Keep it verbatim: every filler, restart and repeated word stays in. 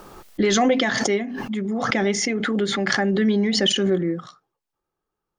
Les jambes écartées, Dubourg caressait autour de son crâne demi-nu sa chevelure.